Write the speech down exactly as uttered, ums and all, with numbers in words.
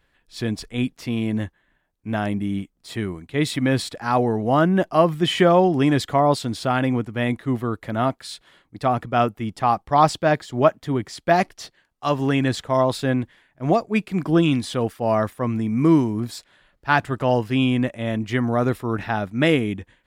since eighteen ninety-two. In case you missed hour one of the show, Linus Karlsson signing with the Vancouver Canucks. We talk about the top prospects, what to expect of Linus Karlsson, and what we can glean so far from the moves Patrik Allvin and Jim Rutherford have made